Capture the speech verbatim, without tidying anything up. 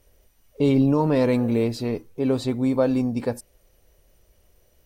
E il nome era inglese e lo seguiva all'indicazione.